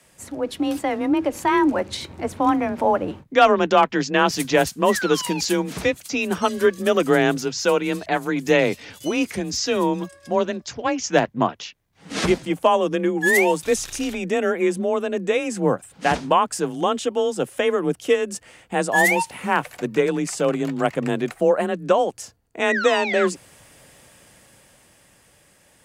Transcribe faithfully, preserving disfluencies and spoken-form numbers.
which means that if you make a sandwich, it's four hundred forty. Government doctors now suggest most of us consume fifteen hundred milligrams of sodium every day. We consume more than twice that much. If you follow the new rules, this T V dinner is more than a day's worth. That box of Lunchables, a favorite with kids, has almost half the daily sodium recommended for an adult. And then there's